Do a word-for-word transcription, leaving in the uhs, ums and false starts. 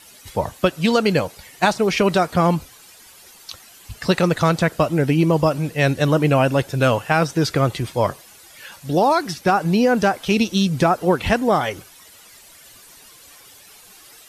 far. But you let me know. ask noah show dot com. Click on the contact button or the email button and, and let me know. I'd like to know. Has this gone too far? blogs dot neon dot k d e dot org. Headline.